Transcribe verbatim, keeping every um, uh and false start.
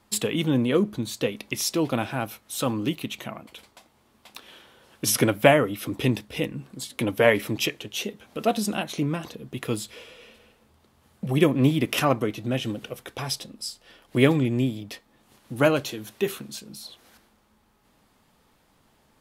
even in the open state, is still going to have some leakage current. This is going to vary from pin to pin, it's going to vary from chip to chip, but that doesn't actually matter because we don't need a calibrated measurement of capacitance. We only need relative differences.